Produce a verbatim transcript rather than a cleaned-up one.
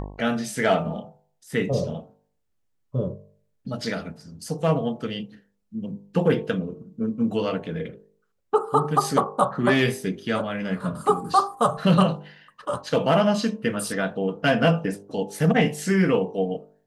ガンジス川の聖地はのあ、はあ、街があるんですよ。そこはもう本当に、もうどこ行ってもうん、うんこだらけで、本当にすごい不衛生極まりない環境でした。しかもバラナシって街がこう、な、なんて、こう、狭い通路をこう、